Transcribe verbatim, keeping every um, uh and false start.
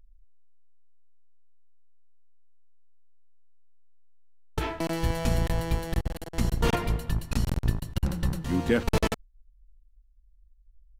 You def